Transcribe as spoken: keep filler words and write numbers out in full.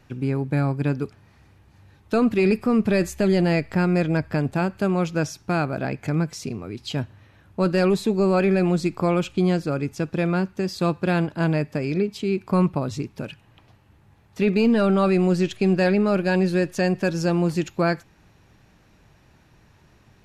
Srbije u Beogradu. Tom prilikom predstavljena je kamerna kantata Možda spava Rajka Maksimovića. O delu su govorile muzikološkinja Zorica Premate, sopran Aneta Ilić i kompozitor. Tribine o novim muzičkim delima organizuje Centar za muzičku akciju